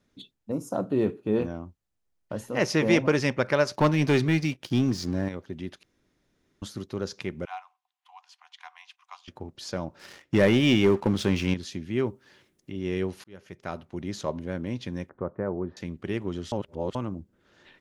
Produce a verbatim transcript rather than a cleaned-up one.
Nem saber, porque Não. faz É, tanto você vê, por tempo. exemplo, aquelas. Quando em dois mil e quinze, né? Eu acredito que construtoras quebraram todas praticamente por causa de corrupção. E aí, eu, como sou engenheiro civil, e eu fui afetado por isso, obviamente, né? Que estou até hoje sem emprego, hoje eu sou autônomo.